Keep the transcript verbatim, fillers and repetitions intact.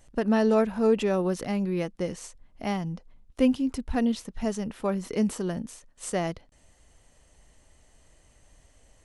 But my lord Hojo was angry at this, and, thinking to punish the peasant for his insolence, said,